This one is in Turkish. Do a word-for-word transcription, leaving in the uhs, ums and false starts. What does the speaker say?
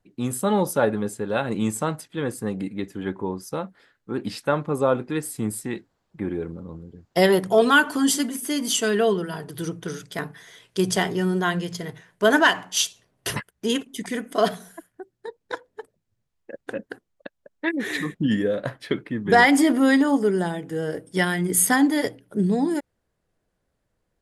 İnsan olsaydı mesela, hani insan tiplemesine ge- getirecek olsa, böyle işten pazarlıklı ve sinsi görüyorum ben onları. Evet, onlar konuşabilseydi şöyle olurlardı durup dururken. Geçen yanından geçene. Bana bak, şşt deyip tükürüp falan. Çok iyi ya. Çok iyi benim. Bence böyle olurlardı. Yani sen de ne oluyor?